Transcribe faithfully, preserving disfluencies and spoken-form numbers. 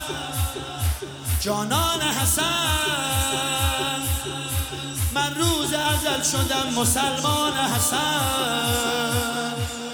جانان حسن من روز ازل شدم مسلمان حسن